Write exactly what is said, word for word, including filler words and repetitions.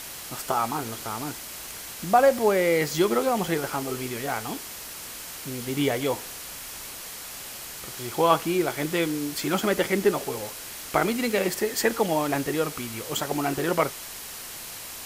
No estaba mal, no estaba mal. Vale, pues yo creo que vamos a ir dejando el vídeo ya, ¿no? Diría yo. Porque si juego aquí, la gente... Si no se mete gente, no juego. Para mí tiene que ser como el anterior vídeo. O sea, como el anterior partido.